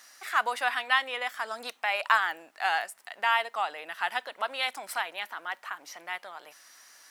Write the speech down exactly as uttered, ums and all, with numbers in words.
ค่ะโบชัวร์ทางด้านนี้เลยค่ะลองหยิบไปอ่านได้ก่อนเลยนะคะถ้าเกิดว่ามีอะไรสงสัยเนี่ยสามารถถามฉันได้ตลอดเลย